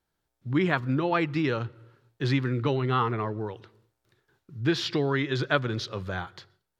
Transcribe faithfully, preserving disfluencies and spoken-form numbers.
we have no idea is even going on in our world. This story is evidence of that.